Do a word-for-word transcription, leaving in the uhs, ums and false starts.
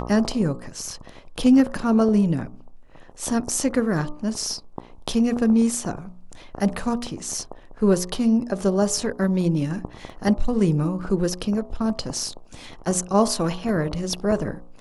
Antiochus, king of Carmelina, Sampsigeratnus, king of Emesa, and Cotys, who was king of the Lesser Armenia, and Polemo, who was king of Pontus, as also Herod his brother,